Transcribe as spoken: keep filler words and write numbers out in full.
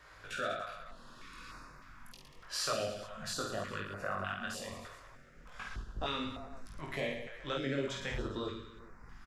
the truck. So I still can't believe they found that missing. Um, okay, let me know what you think of the blue.